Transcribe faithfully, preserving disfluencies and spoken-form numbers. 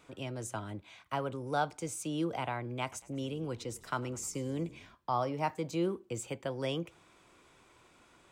Amazon. I would love to see you at our next meeting, which is coming soon. All you have to do is hit the link